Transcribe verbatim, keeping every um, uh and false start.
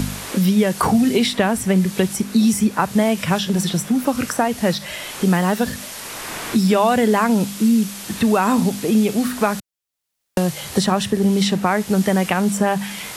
Wie cool ist das, wenn du plötzlich easy abnehmen kannst? Und das ist, was du vorher gesagt hast. Ich meine einfach, jahrelang, ich, du auch, irgendwie aufgewachsen, der Schauspielerin Mischa Barton und dann eine ganze